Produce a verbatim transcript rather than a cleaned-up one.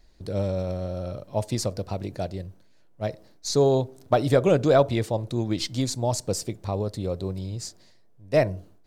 the Office of the Public Guardian, right? So, but if you're going to do L P A Form two, which gives more specific power to your donnees, then